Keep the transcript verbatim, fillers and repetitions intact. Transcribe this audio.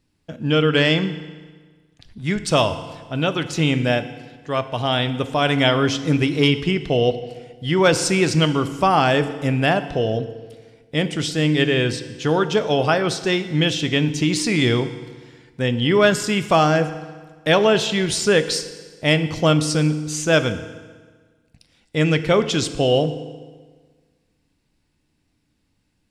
Notre Dame. Utah, another team that dropped behind the Fighting Irish in the A P poll. U S C is number five in that poll. Interesting, it is Georgia, Ohio State, Michigan, T C U, then U S C five, L S U six, and Clemson seven. In the coaches poll,